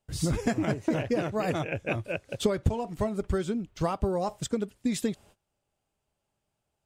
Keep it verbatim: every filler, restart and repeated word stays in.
Yeah, right. So I pull up in front of the prison, drop her off. It's going to these things.